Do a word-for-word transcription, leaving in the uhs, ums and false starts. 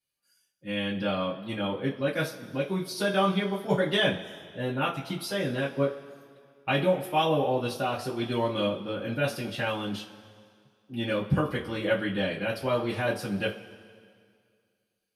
And uh, you know, it like I s- like we've said down here before again, and not to keep saying that, but I don't follow all the stocks that we do on the the investing challenge, you know, perfectly every day. That's why we had some